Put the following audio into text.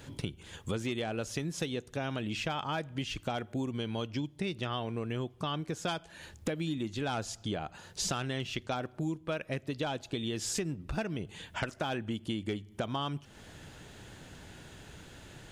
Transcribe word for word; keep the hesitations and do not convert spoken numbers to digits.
थी। वज़ीर आला सिंध सैयद क़याम अली शाह आज भी शिकारपुर में मौजूद थे, जहां उन्होंने हुक्काम के साथ तवील इजलास किया। साने शिकारपुर पर एहतजाज के लिए सिंध भर में हड़ताल भी की गई। तमाम